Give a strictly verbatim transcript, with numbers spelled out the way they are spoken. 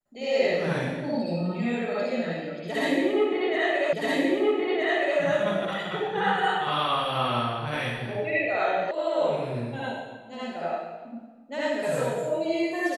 で、はい。向こうもマニュアル書けないよみたいああ、はいはい。というか、あの、と、うん。ななんかなんかそう、そういう立